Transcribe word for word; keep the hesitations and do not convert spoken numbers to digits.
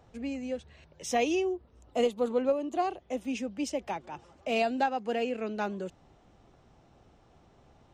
vídeos, saíu e despois volveu a entrar e fixo pis e caca e andaba por aí rondando.